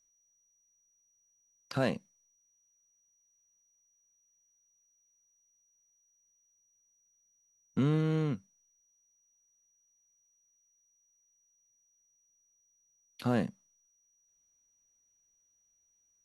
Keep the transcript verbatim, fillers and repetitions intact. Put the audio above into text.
はい。うーん。はい。